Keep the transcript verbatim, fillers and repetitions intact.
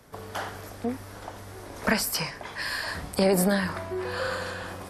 Прости, я ведь знаю.